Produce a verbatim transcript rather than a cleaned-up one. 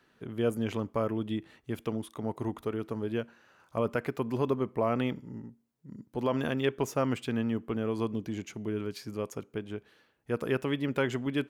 viac než len pár ľudí je v tom úzkom okruhu, ktorí o tom vedia. Ale takéto dlhodobé plány, podľa mňa ani Apple sám ešte není úplne rozhodnutý, že čo bude dvetisícdvadsaťpäť. Že ja, to, ja to vidím tak, že bude